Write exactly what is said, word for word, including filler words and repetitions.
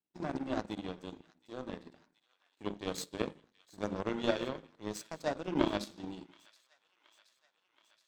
하나님의 아들이거든 뛰어내리라. 기록되었으되 그가 너를 위하여 그의 사자들을 명하시리니